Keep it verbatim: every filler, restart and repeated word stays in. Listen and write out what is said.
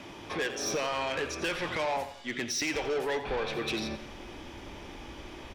It's uh, it's difficult. You can see the whole road course, which is